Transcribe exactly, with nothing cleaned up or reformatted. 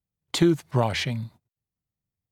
Toothbrushing.